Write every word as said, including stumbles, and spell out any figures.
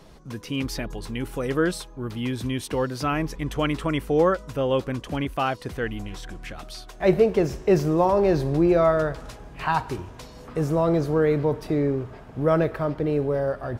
The team samples new flavors, reviews new store designs. In twenty twenty-four, they'll open twenty-five to thirty new Scoop shops. I think as, as long as we are happy, as long as we're able to run a company where our